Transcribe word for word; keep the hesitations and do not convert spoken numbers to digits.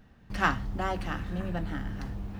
ค่ะได้ค่ะไม่มีปัญหาค่ะ